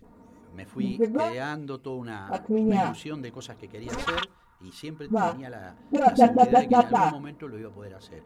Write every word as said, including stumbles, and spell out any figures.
me fui creando toda una, una ilusión de cosas que quería hacer y siempre tenía la, la seguridad de que en algún momento lo iba a poder hacer.